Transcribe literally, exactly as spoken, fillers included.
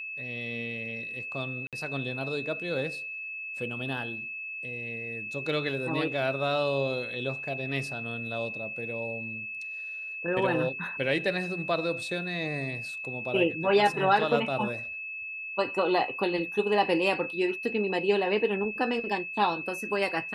Eh, es con, esa con Leonardo DiCaprio es fenomenal. Eh, yo creo que le Está tendrían que haber buenísimo. dado el Oscar en esa, no en la otra, pero, Pero bueno, pero, pero ahí tenés un par de opciones como para que sí, te voy a pases probar toda con la esta, tarde. con, la- con el Club de la Pelea, porque yo he visto que mi marido la ve, pero nunca me he enganchado, entonces voy a cachar